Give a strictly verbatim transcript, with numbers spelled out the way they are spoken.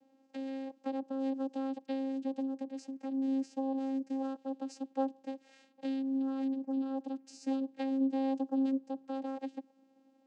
Para probar dentro de lo que presentamos solamente bajo pasaporte y no hay ninguna otra opción en el documento para efectuar.